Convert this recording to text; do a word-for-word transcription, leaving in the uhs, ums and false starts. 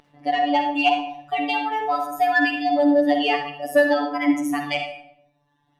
करावी लागते. खड्ड्यामुळे बस सेवा देखील बंद झाली आहे असं गावकऱ्यांचं सांगणं आहे.